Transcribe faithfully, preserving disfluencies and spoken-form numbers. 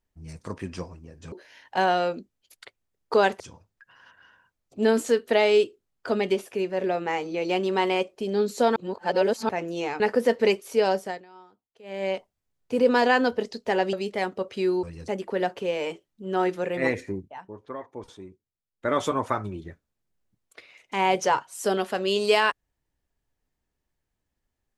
È proprio gioia, gio Uhm, guard gio non saprei come descriverlo meglio. Gli animaletti non sono compagnia, una cosa preziosa, no, che ti rimarranno per tutta la vita e un po' più Gioia. di quello che noi vorremmo Eh sì, sia. purtroppo sì. Però sono famiglia. Eh già, sono famiglia